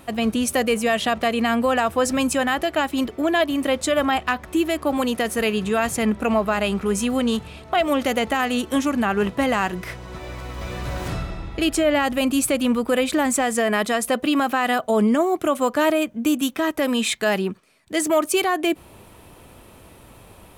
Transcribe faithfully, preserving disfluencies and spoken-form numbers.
Adventistă de ziua șaptea din Angola a fost menționată ca fiind una dintre cele mai active comunități religioase în promovarea incluziunii. Mai multe detalii în jurnalul Pe Larg. Liceele adventiste din București lansează în această primăvară o nouă provocare dedicată mișcării: dezmorțirea de